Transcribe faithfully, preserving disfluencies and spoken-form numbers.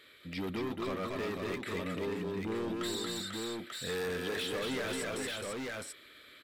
جودو، کاراته، تکواندو، بوکس، رشته‌هایی هست